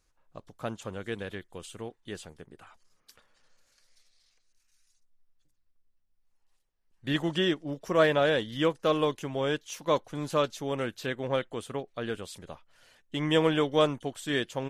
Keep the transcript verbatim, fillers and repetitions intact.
북한 전역에 내릴 것으로 예상됩니다. 미국이 우크라이나에 이억 달러 규모의 추가 군사 지원을 제공할 것으로 알려졌습니다. 익명을 요구한 복수의 정,